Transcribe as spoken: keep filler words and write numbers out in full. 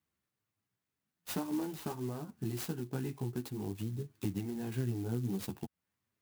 Farman Farma laissa le palais complètement vide et déménagea les meubles dans sa propriété.